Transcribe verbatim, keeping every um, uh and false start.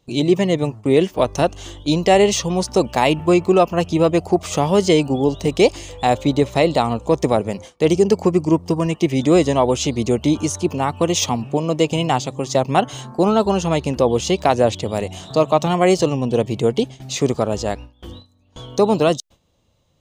Eleven এবং twelve অর্থাৎ ইন্টারের সমস্ত গাইড বইগুলো আপনারা কিভাবে খুব সহজেই গুগল থেকে পিডিএফ ফাইল ডাউনলোড করতে পারবেন। তো এটি কিন্তু খুবই গুরুত্বপূর্ণ একটি ভিডিও, এই জন্য অবশ্যই ভিডিওটি স্কিপ না করে সম্পূর্ণ দেখে নিন। আশা করছি আপনার কোনো না কোনো সময় কিন্তু অবশ্যই কাজে আসতে পারে। তো আর কথা না বাড়িয়ে চলুন বন্ধুরা ভিডিওটি শুরু করা যাক। তো বন্ধুরা